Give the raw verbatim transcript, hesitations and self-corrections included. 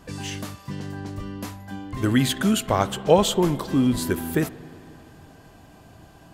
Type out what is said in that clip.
The Reese Goose Box also includes the fifth